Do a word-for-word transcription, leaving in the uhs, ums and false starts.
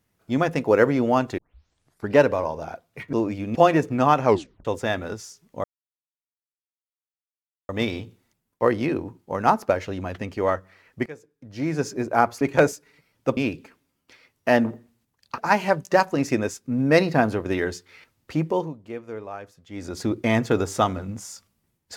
You might think whatever you want to. Forget about all that. The point is not how special Sam is, or, or me, or you, or not special you might think you are, because Jesus is absolutely, because the unique. And I have definitely seen this many times over the years. People who give their lives to Jesus, who answer the summons,